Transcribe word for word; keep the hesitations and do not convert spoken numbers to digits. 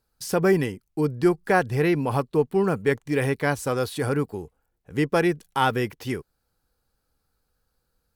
सबै नै उद्योगका धेरै महत्त्वपूर्ण व्यक्ति रहेका सदस्यहरूको विपरीत आवेग थियो।